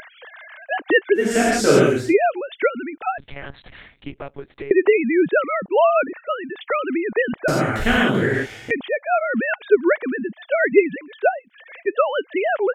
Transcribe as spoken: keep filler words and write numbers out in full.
This episode of Astronomy Podcast. Keep up with day-to-day news on our blog, find astronomy events on our calendar, and check out our maps of recommended stargazing sites. It's all at Seattle